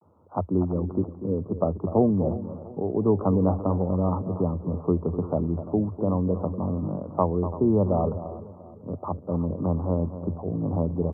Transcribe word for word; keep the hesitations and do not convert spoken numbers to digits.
att ligga och klippa kuponger. Och, och då kan det nästan vara lite grann som att skjuta sig själv i foten om det är så att man favoriserar papper med, med en hög kupong, en hög